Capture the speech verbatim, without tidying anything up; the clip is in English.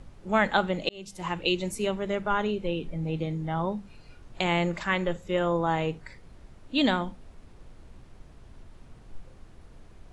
weren't of an age to have agency over their body, they and they didn't know, and kind of feel like, you know,